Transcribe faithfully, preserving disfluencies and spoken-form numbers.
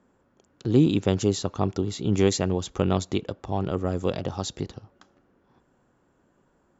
Lee eventually succumbed to his injuries and was pronounced dead upon arrival at the hospital